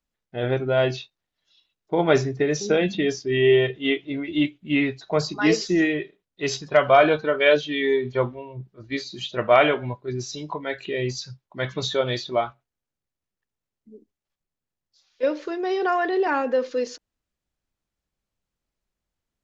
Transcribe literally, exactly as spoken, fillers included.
É verdade. Pô, mas interessante isso. E, e, e, e, e tu Mas conseguisse esse trabalho através de, de algum visto de trabalho, alguma coisa assim? Como é que é isso? Como é que funciona isso lá? eu fui meio na orelhada, eu fui